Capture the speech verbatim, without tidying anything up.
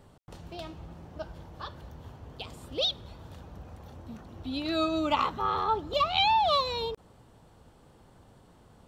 Bam. Look. Up. Yes. Leap. Beautiful. Yay!